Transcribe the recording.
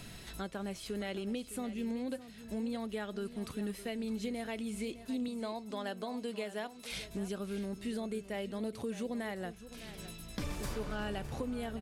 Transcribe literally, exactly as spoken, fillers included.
internationales et Médecins du Monde ont mis en garde contre une famine généralisée imminente dans la bande de Gaza. Nous y revenons plus en détail dans notre journal. Ce sera la première